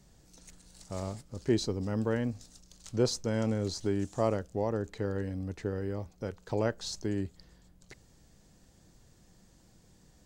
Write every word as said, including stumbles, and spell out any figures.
uh, a piece of the membrane. This then is the product water carrying material that collects the